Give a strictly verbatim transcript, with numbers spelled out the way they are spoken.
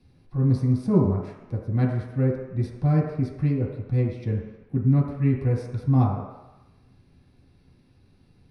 promising so much that the magistrate, despite his preoccupation, could not repress a smile.